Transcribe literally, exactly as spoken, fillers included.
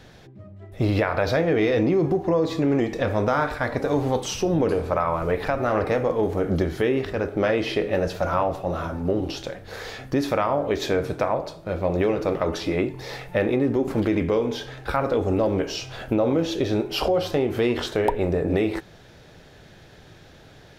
Ja, daar zijn we weer. Een nieuwe boekpromotie in een minuut. En vandaag ga ik het over wat sombere verhaal hebben. Ik ga het namelijk hebben over De Veger, het meisje en het verhaal van haar monster. Dit verhaal is uh, vertaald uh, van Jonathan Auxier. En in dit boek van Billy Bones gaat het over Nan Mus. Nan Mus is een schoorsteenveegster in de negentiende